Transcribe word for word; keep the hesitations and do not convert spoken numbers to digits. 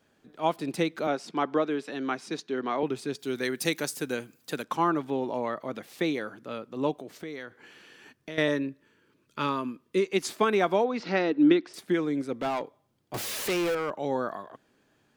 often take us, my brothers and my sister, my older sister, they would take us to the to the carnival or or the fair, the, the local fair. And um, it, it's funny, I've always had mixed feelings about a fair or, or